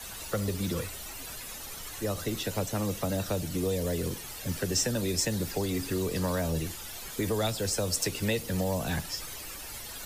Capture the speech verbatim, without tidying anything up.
from the Vidoy. And for the sin that we have sinned before you through immorality, we've aroused ourselves to commit immoral acts.